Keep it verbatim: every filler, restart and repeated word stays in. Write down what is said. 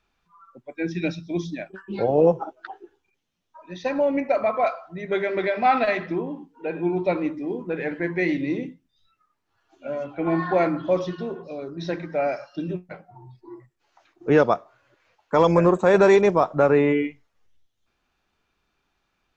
kompetensi dan seterusnya. Oh. Jadi saya mau minta Bapak di bagian-bagian mana itu dari urutan itu dari R P P ini kemampuan host itu bisa kita tunjukkan. Iya Pak. Kalau menurut saya dari ini Pak, dari